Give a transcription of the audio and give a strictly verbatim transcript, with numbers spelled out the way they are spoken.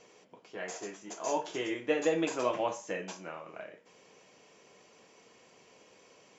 okay I can see okay that that makes a lot more sense now like